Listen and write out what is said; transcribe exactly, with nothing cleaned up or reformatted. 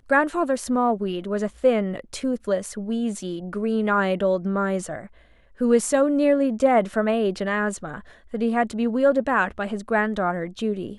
Grandfather Smallweed was a thin, toothless, wheezy, green-eyed old miser, who was so nearly dead from age and asthma that he had to be wheeled about by his granddaughter Judy.